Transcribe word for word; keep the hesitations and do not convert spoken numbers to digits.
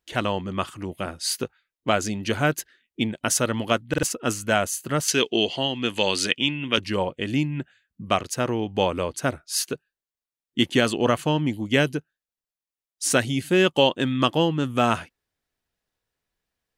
کلام مخلوق است و از این جهت این اثر مقدس از دسترس اوهام واضعین و جاهلین برتر و بالاتر است. یکی از عرفا میگوید صحیفه قائم مقام وحی